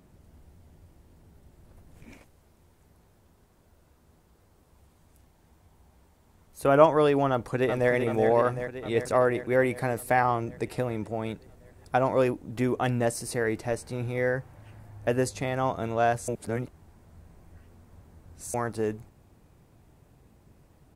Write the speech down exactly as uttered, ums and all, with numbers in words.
So I don't really want to put it in there anymore. It's already we already kind of found the killing point. I don't really do unnecessary testing here at this channel unless warranted.